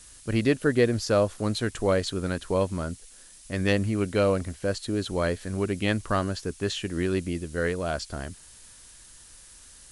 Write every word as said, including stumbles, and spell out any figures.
But he did forget himself once or twice within a twelvemonth, and then he would go and confess to his wife, and would again promise that this should really be the very last time.